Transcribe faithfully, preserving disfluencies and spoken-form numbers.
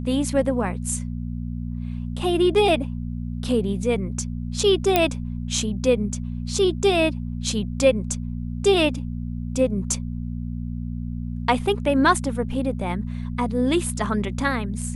These were the words. Katie did. Katie didn't. She did. She didn't. She did. She didn't. Did. Didn't. I think they must have repeated them at least a hundred times.